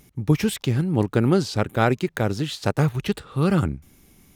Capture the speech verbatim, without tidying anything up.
بہٕ چھس کینٛہن ملکن منٛز سرکار کہ قرضٕچ سطح وچھتھ حیران۔